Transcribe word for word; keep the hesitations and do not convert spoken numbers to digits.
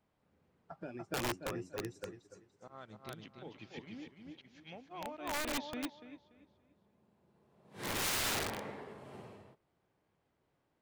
Bacana, então, então, interessante. Cara, entendi, pô, que filmão da hora, isso, isso, isso, isso.